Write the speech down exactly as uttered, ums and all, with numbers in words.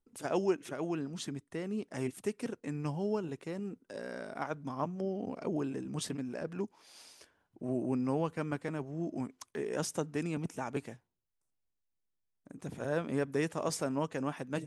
في اول في اول الموسم التاني هيفتكر ان هو اللي كان آه، قاعد مع عمه اول الموسم اللي قبله، و- وان هو كان مكان ابوه و- يا اسطى الدنيا متلعبكه. انت فاهم، هي بدايتها اصلا ان هو كان واحد ماشي